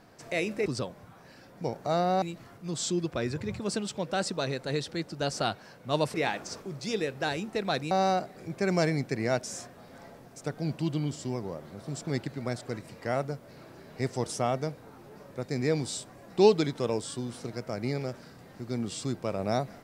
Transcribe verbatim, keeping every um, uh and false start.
É a inclusão. Bom, a... no sul do país, eu queria que você nos contasse, Barreto, a respeito dessa nova Interiates, o dealer da Intermarine. A Intermarine Interiates está com tudo no sul agora. Nós estamos com uma equipe mais qualificada, reforçada, para atendermos todo o litoral sul, Santa Catarina, Rio Grande do Sul e Paraná.